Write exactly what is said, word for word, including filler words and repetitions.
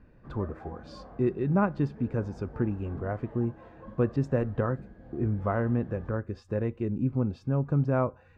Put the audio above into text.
Tour de Force. It, it, not just because it's a pretty game graphically, but just that dark environment, that dark aesthetic. And even when the snow comes out,